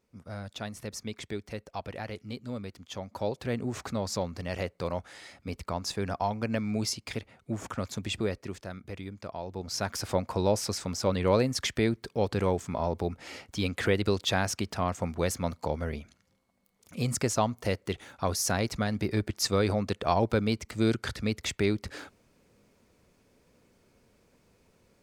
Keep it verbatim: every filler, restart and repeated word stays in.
äh, Giant Steps mitgespielt hat, aber er hat nicht nur mit dem John Coltrane aufgenommen, sondern er hat auch noch mit ganz vielen anderen Musikern aufgenommen. Zum Beispiel hat er auf dem berühmten Album Saxophone Colossus von Sonny Rollins gespielt oder auch auf dem Album The Incredible Jazz Guitar von Wes Montgomery. Insgesamt hat er als Sideman bei über zweihundert Alben mitgewirkt, mitgespielt.